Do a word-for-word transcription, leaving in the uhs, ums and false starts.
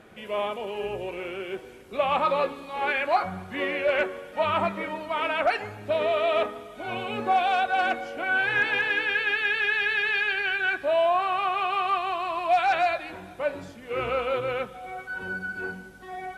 Amore, la donna è mobile, va più malamente, muta da ceto e di pensiero.